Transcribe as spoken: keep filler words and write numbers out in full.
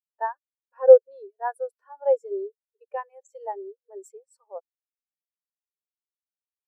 दा भारतनि राजस्थान रायजोनि बीकानेर जिल्लानि मोनसे सहर।